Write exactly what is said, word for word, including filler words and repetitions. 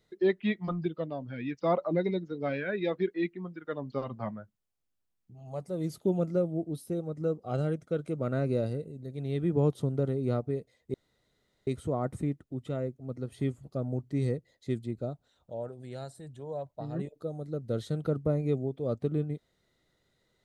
एक ही मंदिर का नाम है, ये चार अलग अलग जगह है या फिर एक ही मंदिर का नाम चार धाम है? मतलब इसको मतलब वो उससे मतलब आधारित करके बनाया गया है, लेकिन ये भी बहुत सुंदर है। यहाँ पे एक सौ आठ फीट ऊंचा एक मतलब शिव का मूर्ति है, शिव जी का। और यहाँ से जो आप हम्म। पहाड़ियों का मतलब दर्शन कर पाएंगे वो तो अतुलनीय